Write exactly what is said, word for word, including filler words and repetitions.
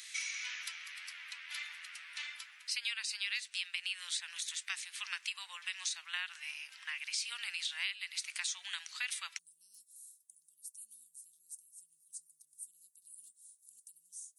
Señoras, señores, bienvenidos a nuestro espacio informativo. Volvemos a hablar de una agresión en Israel. En este caso, una mujer fue apuñalada por un palestino. El cierre de esta zona a lo mejor se encontraba fuera de peligro, pero tenemos